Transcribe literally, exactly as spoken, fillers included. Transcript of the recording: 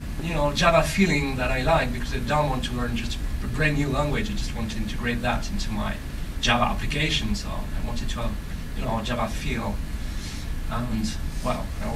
you know, Java feeling that I like, because I don't want to learn just a brand new language. I just want to integrate that into my Java application. So I wanted to have, you know, a Java feel. And, well, I